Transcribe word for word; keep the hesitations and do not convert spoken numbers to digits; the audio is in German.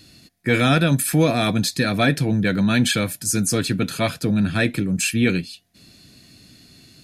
Gerade am Vorabend der Erweiterung der Gemeinschaft sind solche Betrachtungen heikel und schwierig.